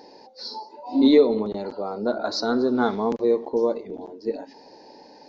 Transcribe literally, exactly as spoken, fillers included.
Iyo umunyarwanda asanze nta mpamvu yo kuba impunzi afite